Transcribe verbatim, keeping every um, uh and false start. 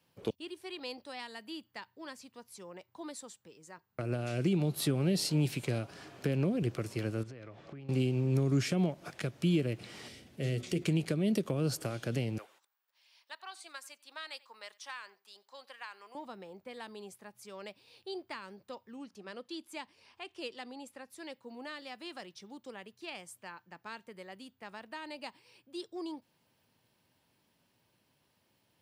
Il riferimento è alla ditta, una situazione come sospesa. La rimozione significa per noi ripartire da zero, quindi non riusciamo a capire eh, tecnicamente cosa sta accadendo. La prossima settimana i commercianti incontreranno nuovamente l'amministrazione. Intanto l'ultima notizia è che l'amministrazione comunale aveva ricevuto la richiesta da parte della ditta Vardanega di un incontro